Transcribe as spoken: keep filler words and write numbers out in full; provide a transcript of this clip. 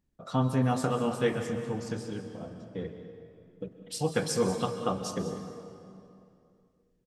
完全に朝方の生活に調整するとかって、そうってすごい分かったんですけど、